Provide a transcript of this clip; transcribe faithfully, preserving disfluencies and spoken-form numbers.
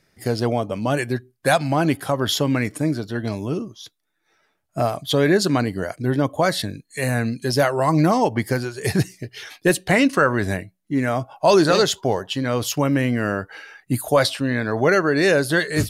because they want the money. They're, that money covers so many things that they're going to lose. Uh, so it is a money grab. There's no question. And is that wrong? No, because it's, it's paying for everything. You know, all these other sports, you know, swimming or equestrian or whatever it is, it's